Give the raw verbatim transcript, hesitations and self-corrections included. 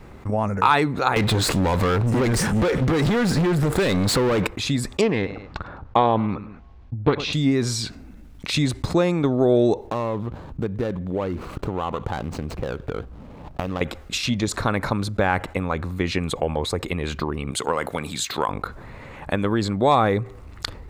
wanted her. I I just love her. Like, just, but but here's here's the thing. So like she's in it, um, but she is she's playing the role of the dead wife to Robert Pattinson's character. And, like, she just kind of comes back in, like, visions almost, like, in his dreams or, like, when he's drunk. And the reason why